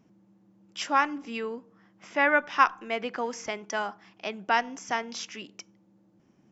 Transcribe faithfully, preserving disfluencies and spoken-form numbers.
Chuan View Farrer Park Medical Centre and Ban San Street